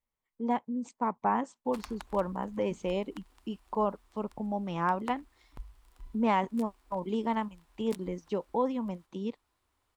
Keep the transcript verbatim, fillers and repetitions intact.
La, mis papás, por sus formas de ser y, y cor- por cómo me hablan, me, ha- me obligan a mentirles. Yo odio mentir,